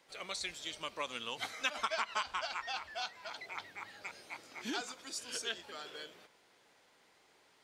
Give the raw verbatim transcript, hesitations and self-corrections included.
I must introduce my brother-in-law. As a Bristol City fan then,